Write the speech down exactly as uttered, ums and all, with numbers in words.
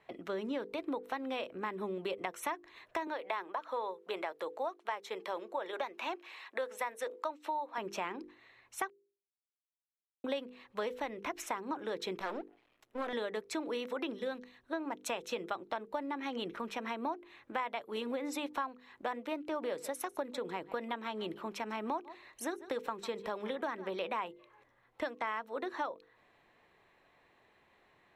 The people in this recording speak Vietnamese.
với nhiều tiết mục văn nghệ, màn hùng biện đặc sắc, ca ngợi Đảng, Bác Hồ, biển đảo Tổ quốc và truyền thống của Lữ đoàn thép được dàn dựng công phu hoành tráng. Sắc linh với phần thắp sáng ngọn lửa truyền thống. Ngọn lửa được Trung úy Vũ Đình Lương, gương mặt trẻ triển vọng toàn quân năm hai nghìn không trăm hai mươi mốt và Đại úy Nguyễn Duy Phong, đoàn viên tiêu biểu xuất sắc quân chủng Hải quân năm hai nghìn không trăm hai mươi mốt, rước từ phòng truyền thống Lữ đoàn về lễ đài. Thượng tá Vũ Đức Hậu,